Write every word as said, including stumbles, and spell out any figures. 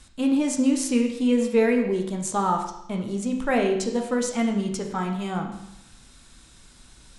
In his new suit, he is very weak and soft, an easy prey to the first enemy to find him.